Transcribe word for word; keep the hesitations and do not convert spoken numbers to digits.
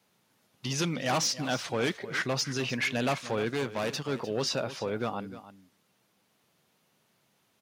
Diesem ersten Erfolg schlossen sich in schneller Folge weitere große Erfolge an.